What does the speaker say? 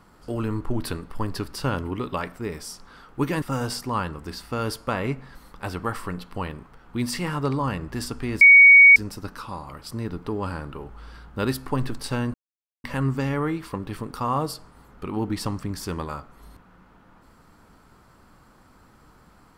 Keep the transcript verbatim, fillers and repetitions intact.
all-important point of turn will look like this. We're going first line of this first bay as a reference point. We can see how the line disappears into the car. It's near the door handle. Now this point of turn can vary from different cars, but it will be something similar.